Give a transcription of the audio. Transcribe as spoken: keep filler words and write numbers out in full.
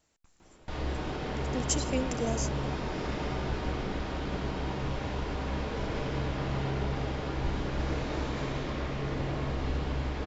включить фильм глаз